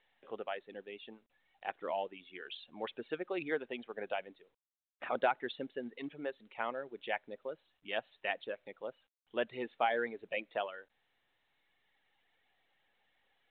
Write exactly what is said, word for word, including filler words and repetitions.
medical device innovation after all these years. More specifically, here are the things we're going to dive into. How Doctor Simpson's infamous encounter with Jack Nicklaus, yes, that Jack Nicklaus, led to his firing as a bank teller.